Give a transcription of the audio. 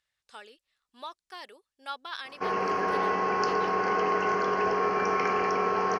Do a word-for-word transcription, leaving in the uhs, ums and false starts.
ଥଳି ମକ୍କାରୁ ନବା ଆଣିବାକୁ ହେଉଥିଲା ଏବଂ